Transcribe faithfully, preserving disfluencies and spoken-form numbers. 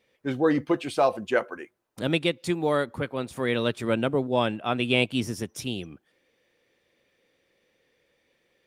is where you put yourself in jeopardy. Let me get two more quick ones for you to let you run. Number one, on the Yankees as a team.